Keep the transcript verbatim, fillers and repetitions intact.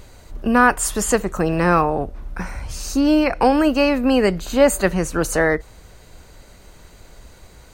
Not specifically, no. He only gave me the gist of his research.